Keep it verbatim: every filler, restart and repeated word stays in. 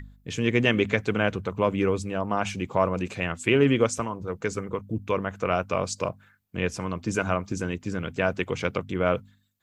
és mondjuk egy en bé kettőben el tudtak lavírozni a második, harmadik helyen fél évig, aztán onnantól kezdve, amikor Kutor megtalálta azt a, még egyszer mondom, tizenhárom, tizennégy, tizenöt játékosát, akivel